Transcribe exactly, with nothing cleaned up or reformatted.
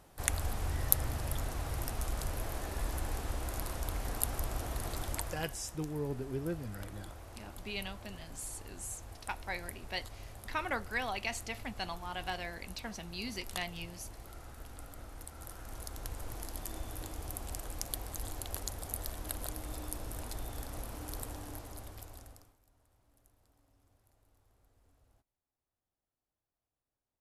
That's the world that we live in right now. Yeah, being open is, is top priority. But Commodore Grill, I guess, different than a lot of other, in terms of music venues.